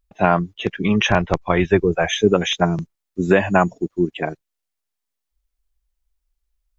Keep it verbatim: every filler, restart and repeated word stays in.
که تو این چند تا پاییز گذشته داشتم تو ذهنم خطور کرد.